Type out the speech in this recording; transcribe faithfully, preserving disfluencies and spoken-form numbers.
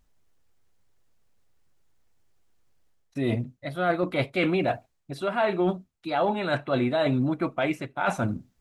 Sí, eso es algo que es que, mira, eso es algo que aún en la actualidad en muchos países pasan.